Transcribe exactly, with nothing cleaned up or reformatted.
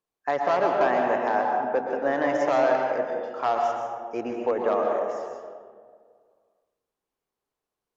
I thought of buying the hat, but then I saw it cost eighty-four dollars.